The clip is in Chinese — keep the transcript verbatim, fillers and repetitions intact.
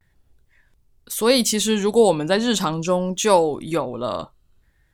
所以其实如果我们在日常中就有了